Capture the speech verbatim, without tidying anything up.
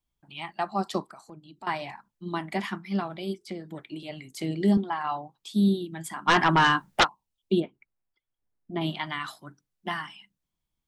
เนี้ย แล้วพอจบกับคนนี้ไปอะ มันก็ทำให้เราได้เจอบทเรียน หรือเจอเรื่องราวที่มันสามารถเอามาปรับเปลี่ยนในอนาคตได้อะ